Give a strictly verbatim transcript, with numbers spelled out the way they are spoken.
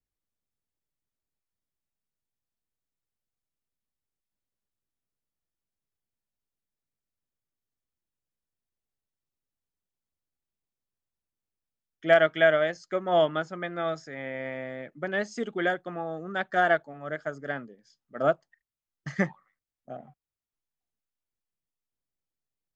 Claro, claro, es como más o menos, eh, bueno, es circular como una cara con orejas grandes, ¿verdad? Ah,